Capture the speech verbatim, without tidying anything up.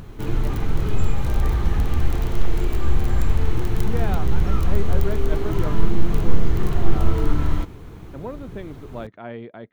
Yeah, I, I, I read I read the article before. Um, and one of the things that like I, I